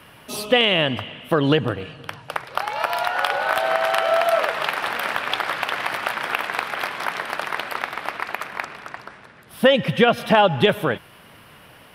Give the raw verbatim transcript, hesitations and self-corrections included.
stand for liberty. Think just how different